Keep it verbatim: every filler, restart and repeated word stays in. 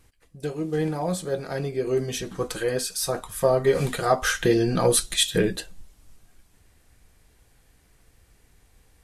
Darüber hinaus werden einige römische Porträts, Sarkophage und Grabstelen ausgestellt.